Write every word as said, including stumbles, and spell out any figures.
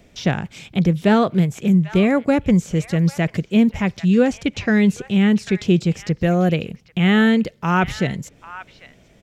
Russia and developments in their weapon systems that could impact U S deterrence and strategic stability. And options.